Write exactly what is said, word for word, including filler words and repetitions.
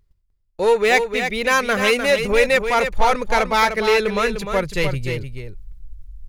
ओ व्यक्ति बिना नहाइने धोइने परफॉर्म करबाक लेल मंच पर चढ़ि गेल।